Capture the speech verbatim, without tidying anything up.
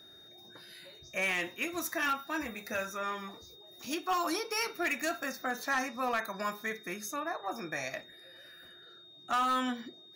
And it was kind of funny because um he bowled, he did pretty good for his first try. He bowled like a one fifty, so that wasn't bad. Um,